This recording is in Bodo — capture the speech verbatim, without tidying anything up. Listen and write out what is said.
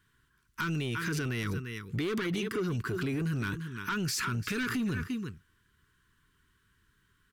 आंनि खाजोनायाव बेबायदि गोहोम खोख्लैगोन होनना आं सानफेराखैमोन।